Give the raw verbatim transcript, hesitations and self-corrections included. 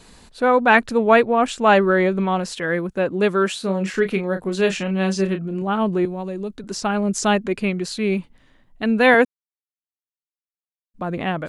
So back to the whitewashed library of the monastery, with that liver still in shrieking requisition, as it had been loudly while they looked at the silent sight they came to see, and there, by the abbot.